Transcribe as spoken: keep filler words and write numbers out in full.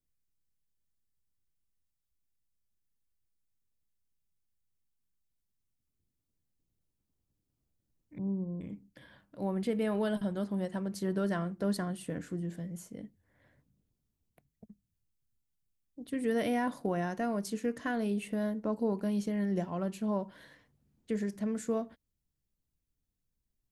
嗯，我们这边我问了很多同学，他们其实都想都想选数据分析，就觉得 A I 火呀。但我其实看了一圈，包括我跟一些人聊了之后，就是他们说。